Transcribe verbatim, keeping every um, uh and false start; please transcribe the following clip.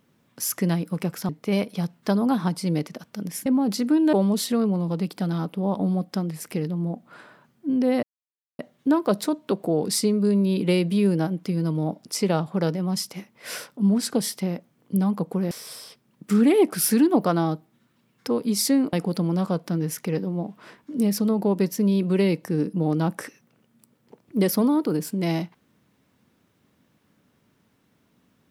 少ないお客さんでやったのが初めてだったんです。で、まあ、自分で面白いものができたなとは思ったんですけれども、でなんかちょっとこう新聞にレビューなんていうのもちらほら出まして、もしかしてなんかこれブレイクするのかなと一瞬ないこともなかったんですけれども、でその後別にブレイクもなく、でその後ですね